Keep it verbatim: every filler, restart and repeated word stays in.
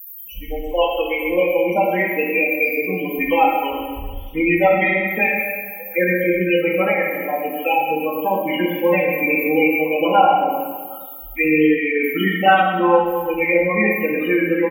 di comporto che il governo ungherese che ha pervenuto di fatto militarmente e ripetuto il referendum, ha pensato quattordici esponenti del governo catalano, blindando, come che hanno visto le sedi dello